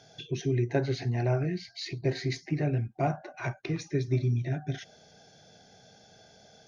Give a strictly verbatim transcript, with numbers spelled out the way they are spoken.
Les possibilitats assenyalades, si persistira l'empat, aquest es dirimirà per sorteig.